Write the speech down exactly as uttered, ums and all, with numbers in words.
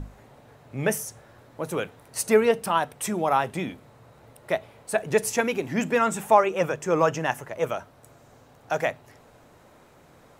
mis, what's the word? Stereotype to what I do. Okay, so just show me again. Who's been on safari ever to a lodge in Africa, ever? Okay.